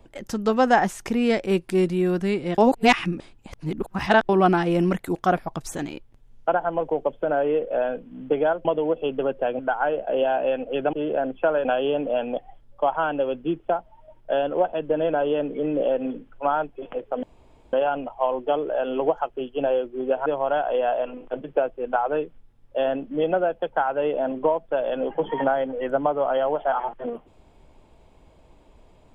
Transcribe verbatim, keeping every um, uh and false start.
toddobada askariya ee geeriyooday ee qooxm waxay qolanayeen markii uu qaraxu qabsanay qaraxa markuu qabsanay dagaalmadu wixii daba taagan dhacay ayaa ciidamadii aan shalaynayeen kooxaha nabadiidka waxay daneynayeen in maanta ay sameeyaan howlgal lagu xaqiijinayo guud ahaan hore ayaa nabaddaasi dhacday miinada ka kacday goobta ay ku sugnaayeen ciidamadu ayaa waxay ahaayeen